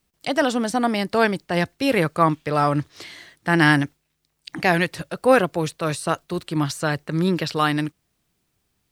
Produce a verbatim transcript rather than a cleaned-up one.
Etelä-Suomen Sanomien toimittaja Pirjo Kamppila on tänään käynyt koirapuistoissa tutkimassa, että minkälainen